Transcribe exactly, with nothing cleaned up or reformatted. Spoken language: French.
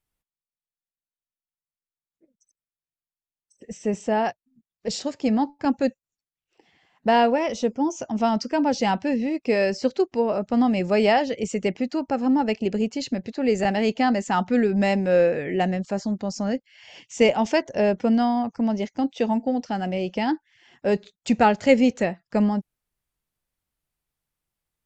C'est ça. Je trouve qu'il manque un peu de... Bah ouais, je pense. Enfin, en tout cas, moi, j'ai un peu vu que, surtout pour, euh, pendant mes voyages, et c'était plutôt pas vraiment avec les British, mais plutôt les Américains, mais c'est un peu le même, euh, la même façon de penser. C'est en fait, euh, pendant, comment dire, quand tu rencontres un Américain, euh, tu, tu parles très vite. Comment